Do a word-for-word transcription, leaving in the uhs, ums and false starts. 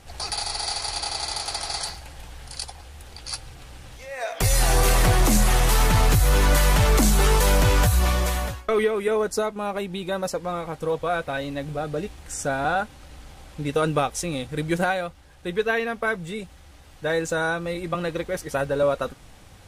Yo yo yo, what's up mga kaibigan, mas up mga katropa. Tayo nagbabalik sa, hindi to unboxing eh, review tayo. Review tayo ng P U B G. Dahil sa may ibang nag-request, isa, dalawa, tatlo.